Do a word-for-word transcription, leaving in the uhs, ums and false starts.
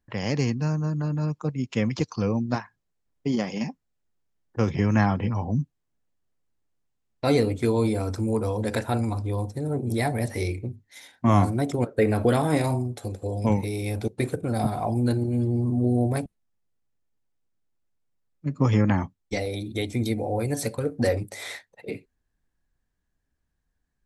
Rẻ thì nó nó nó nó có đi kèm với chất lượng không ta? Cái giày á, thương hiệu nào thì ổn? Đó giờ tôi chưa bao giờ tôi mua đồ Decathlon, mặc dù thấy nó giá rẻ thiệt, Ờ. mà nói chung là tiền nào của đó hay không. Thường thường Ừ. thì tôi khuyến khích là ông nên mua mấy Cái cô hiệu nào? giày giày chuyên chạy bộ ấy, nó sẽ có lớp đệm thì